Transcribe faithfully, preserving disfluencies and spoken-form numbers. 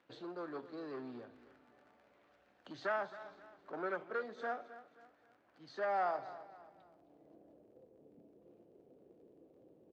haciendo lo que debía. Quizás con menos prensa, quizás